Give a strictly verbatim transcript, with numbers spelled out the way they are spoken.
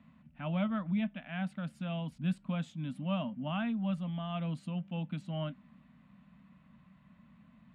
However, we have to ask ourselves this question as well. Why was Amado so focused on